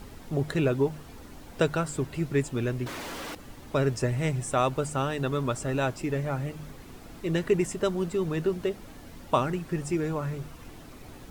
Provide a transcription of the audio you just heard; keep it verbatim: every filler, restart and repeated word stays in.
मूंखे लॻो त का सुठी फ्रिज मिलंदी, पर जंहिं हिसाब सां इन में मसइला अची रहिया आहिनि, इन खे ॾिसी त मुंहिंजी उमेदुनि ते पाणी फिरजी वियो आहे।